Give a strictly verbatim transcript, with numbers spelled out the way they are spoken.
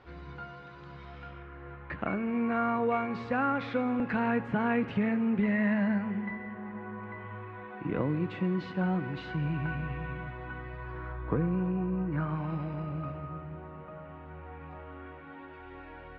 看那晚霞盛开在天边，有一群向西归鸟。